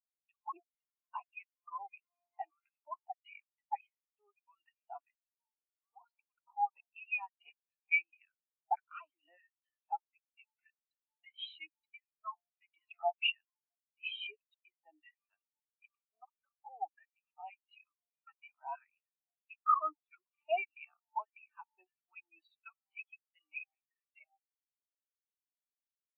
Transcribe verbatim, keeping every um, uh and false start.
with it. I kept going and would spot a day I stood on the summit. Most would call the Gilead test failure, but I learned something different. The shift is not the disruption. The shift is the lesson. It's not the goal that defines you, but the ride. Because true failure only happens when you stop taking the next step.